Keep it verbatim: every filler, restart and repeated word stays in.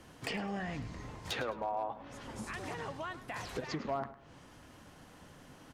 Killing! Kill them all. I'm gonna want that! That's too far.